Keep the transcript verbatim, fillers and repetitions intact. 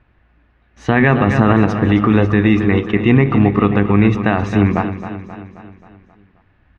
Saga basada en las películas de Disney que tiene como protagonista a Simba.